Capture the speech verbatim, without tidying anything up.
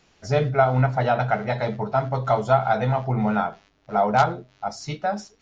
Per exemple, una fallada cardíaca important pot causar edema pulmonar, pleural, ascites